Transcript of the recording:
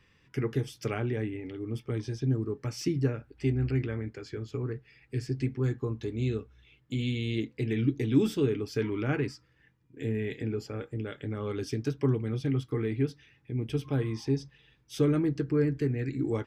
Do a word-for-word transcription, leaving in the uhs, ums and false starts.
Creo que Australia y en algunos países en Europa sí ya tienen reglamentación sobre ese tipo de contenido. Y en el, el uso de los celulares eh, en, los, en, la, en adolescentes, por lo menos en los colegios, en muchos países solamente pueden tener o